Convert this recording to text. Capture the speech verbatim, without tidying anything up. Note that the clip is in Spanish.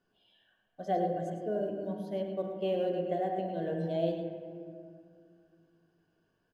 O sea, lo que pasa es que hoy no sé por qué ahorita la tecnología es